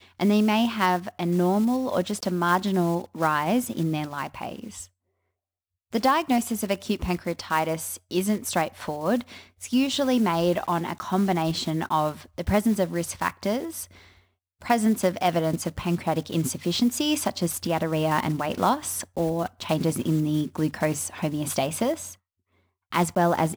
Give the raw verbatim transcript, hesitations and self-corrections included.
and they may have a normal or just a marginal rise in their lipase. The diagnosis of acute pancreatitis isn't straightforward. It's usually made on a combination of the presence of risk factors, presence of evidence of pancreatic insufficiency, such as steatorrhea and weight loss, or changes in the glucose homeostasis, as well as